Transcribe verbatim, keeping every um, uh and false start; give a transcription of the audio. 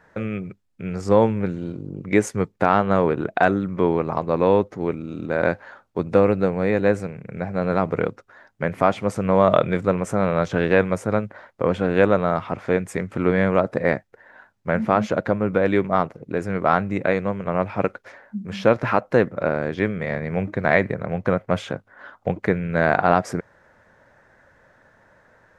كان نظام الجسم بتاعنا والقلب والعضلات وال والدورة الدموية لازم ان احنا نلعب رياضة. ما ينفعش مثلا ان هو نفضل مثلا انا شغال مثلا، ببقى شغال انا حرفيا تسعين في المية من الوقت قاعد. ما ينفعش اكمل بقى اليوم قاعدة، لازم يبقى عندي اي نوع من انواع الحركة. مش شرط حتى يبقى جيم، يعني ممكن عادي انا ممكن اتمشى، ممكن العب سباحة.